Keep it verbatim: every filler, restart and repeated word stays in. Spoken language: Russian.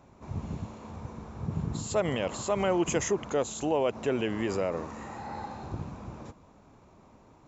summer самая лучшая шутка слово телевизор